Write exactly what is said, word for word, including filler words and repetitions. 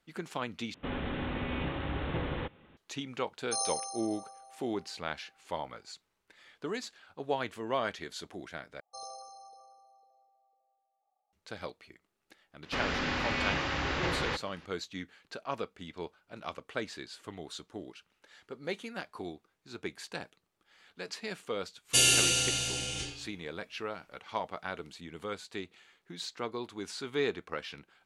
You can find details teamdoctor.org forward slash farmers. There is a wide variety of support out there to help you, and the charity contact will also signpost you to other people and other places for more support. But making that call is a big step. Let's hear first from Terry Kitzel, Senior Lecturer at Harper Adams University, who's struggled with severe depression